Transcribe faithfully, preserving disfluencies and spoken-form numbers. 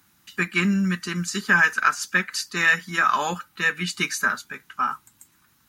Ich beginne mit dem Sicherheitsaspekt, der hier auch der wichtigste Aspekt war.